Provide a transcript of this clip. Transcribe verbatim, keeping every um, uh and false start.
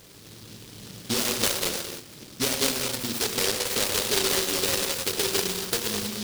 Yeah, exactly. Yeah,